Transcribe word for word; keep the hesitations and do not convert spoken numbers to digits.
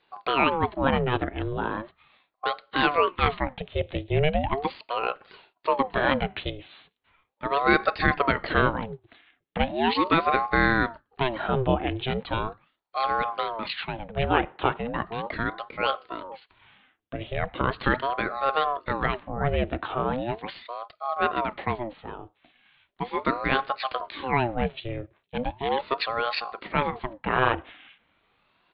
bearing with one another in love, make every effort to keep the unity of the Spirit through the bond of peace. And we love to talk about calling, but it usually doesn't involve being humble and gentle, even being mistreated. We like talking about being called to great things. But here Paul's talking about living a life worthy of the calling you have received, even in a prison cell. This is the life that you can carry with you into any situation, the presence of God